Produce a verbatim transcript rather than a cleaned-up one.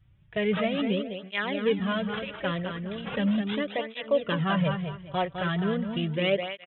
करज़ई ने न्याय विभाग से कानून की समीक्षा करने को कहा है और कानून की वैध